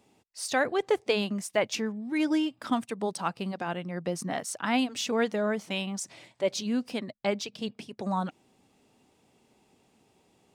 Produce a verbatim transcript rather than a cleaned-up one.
Start with the things that you're really comfortable talking about in your business. I am sure there are things that you can educate people on